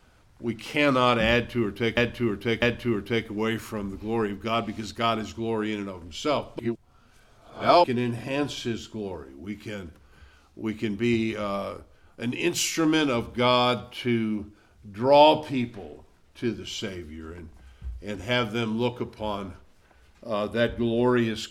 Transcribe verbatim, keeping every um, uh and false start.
we cannot add to or take, add to or take, add to or take away from the glory of God, because God is glory in and of himself. We can enhance his glory. We can, we can be uh, an instrument of God to draw people to the Savior and, and have them look upon uh, that glorious